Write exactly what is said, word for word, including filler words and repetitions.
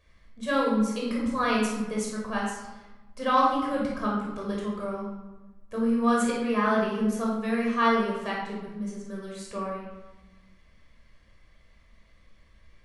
Jones, in compliance with this request, did all he could to comfort the little girl, though he was in reality himself very highly affected with Missus Miller's story.